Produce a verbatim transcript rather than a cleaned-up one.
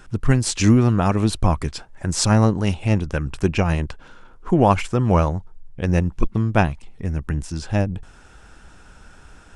The prince drew them out of his pocket and silently handed them to the giant, who washed them well and then put them back in the prince's head.